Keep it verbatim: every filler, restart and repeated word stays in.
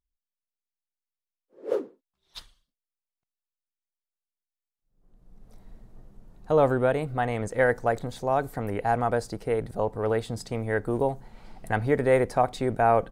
Hello everybody, my name is Eric Lichtenschlag from the AdMob S D K Developer Relations team here at Google, and I'm here today to talk to you about